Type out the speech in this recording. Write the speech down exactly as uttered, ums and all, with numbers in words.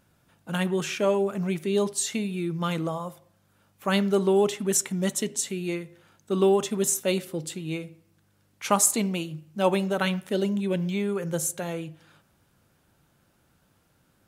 And I will show and reveal to you my love, for I am the Lord who is committed to you, the Lord who is faithful to you. Trust in me, knowing that I am filling you anew in this day.